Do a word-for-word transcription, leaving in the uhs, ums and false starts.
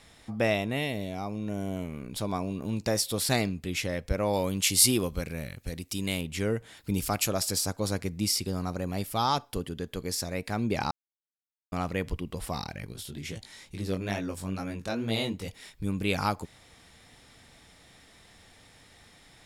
bene, ha un, insomma, un, un testo semplice però incisivo per, per i teenager, quindi faccio la stessa cosa che dissi che non avrei mai fatto, ti ho detto che sarei cambiato, non avrei potuto fare, questo dice il ritornello fondamentalmente, mi ubriaco.